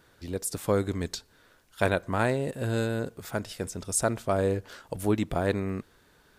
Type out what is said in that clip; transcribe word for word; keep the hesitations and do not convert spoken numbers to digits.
Die letzte Folge mit Reinhard May äh, fand ich ganz interessant, weil, obwohl die beiden